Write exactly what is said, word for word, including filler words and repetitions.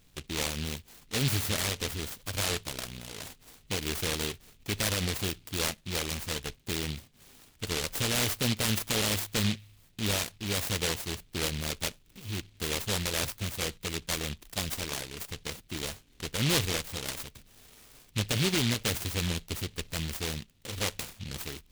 niin ensin se alkoi siis rautalangalla. Eli se oli kitaramusiikkia, jolloin soitettiin ruotsalaisten, tanskalaisten ja, ja Sedos-yhtiön näitä hittejä. Suomalaisten soitteli paljon kansanlauluista tehtyjä, kuten myös ruotsalaiset. Mutta hyvin nopeasti se muuttui sitten tämmöiseen rock-musiikkiin.